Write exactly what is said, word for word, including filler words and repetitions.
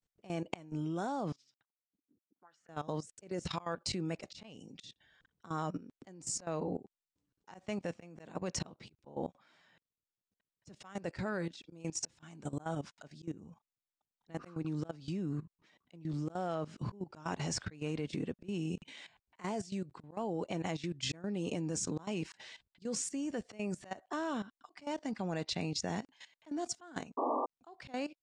and and love ourselves, it is hard to make a change. Um, and so I think the thing that I would tell people, to find the courage means to find the love of you. And I think when you love you and you love who God has created you to be, as you grow and as you journey in this life, you'll see the things that, ah, okay, I think I want to change that. And that's fine. Okay,